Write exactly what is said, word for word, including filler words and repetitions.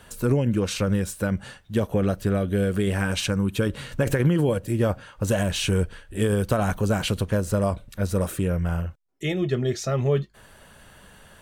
rongyosra néztem gyakorlatilag vé há es-en, úgyhogy nektek mi volt így a, az első találkozásotok ezzel a, ezzel a filmmel? Én úgy emlékszem, hogy